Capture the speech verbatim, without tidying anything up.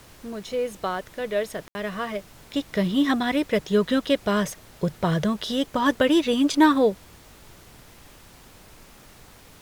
मुझे इस बात का डर सता रहा है कि कहीं हमारे प्रतियोगियों के पास उत्पादों की एक बहुत बड़ी रेंज ना हो।